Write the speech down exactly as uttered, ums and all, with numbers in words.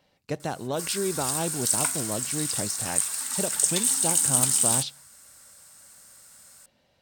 Get that luxury vibe without the luxury price tag. Hit up quince dot com slash